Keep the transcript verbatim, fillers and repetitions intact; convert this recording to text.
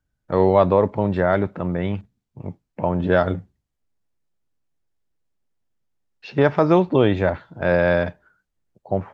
Eu adoro pão de alho também. Um pão de alho. Cheguei a fazer os dois já. É, com-